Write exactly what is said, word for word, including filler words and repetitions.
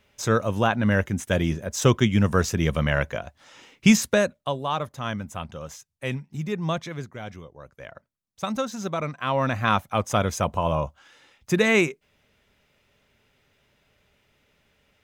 Professor of Latin American Studies at Soka University of America. He spent a lot of time in Santos, and he did much of his graduate work there. Santos is about an hour and a half outside of Sao Paulo. Today,